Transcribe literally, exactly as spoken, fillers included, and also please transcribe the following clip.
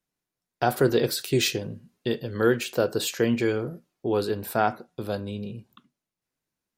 After the execution, it emerged that the stranger was in fact Vanini.